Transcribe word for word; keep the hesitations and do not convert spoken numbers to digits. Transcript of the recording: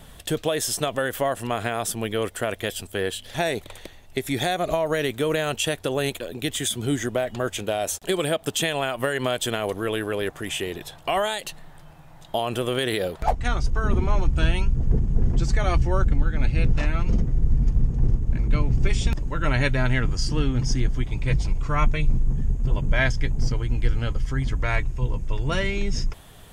to a place that's not very far from my house, and we go to try to catch some fish. Hey, if you haven't already, go down, check the link, and get you some Hoosier Back merchandise. It would help the channel out very much, and I would really, really appreciate it. All right, on to the video. Kind of spur of the moment thing. Just got off work, and we're gonna head down and go fishing. We're gonna head down here to the slough and see if we can catch some crappie. Fill a basket so we can get another freezer bag full of fillets.